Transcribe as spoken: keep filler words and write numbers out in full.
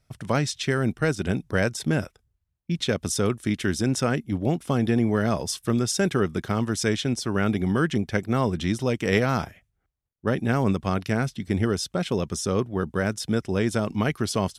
Vice Chair and President Brad Smith. Each episode features insight you won't find anywhere else from the center of the conversation surrounding emerging technologies like A I. Right now in the podcast, you can hear a special episode where Brad Smith lays out Microsoft's